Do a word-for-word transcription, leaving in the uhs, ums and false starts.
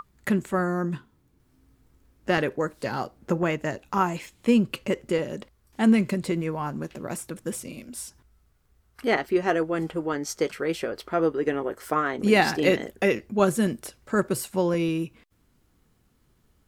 confirm that it worked out the way that I think it did, and then continue on with the rest of the seams. Yeah, if you had a one-to-one stitch ratio, it's probably going to look fine when yeah, you steam it. Yeah, it wasn't purposefully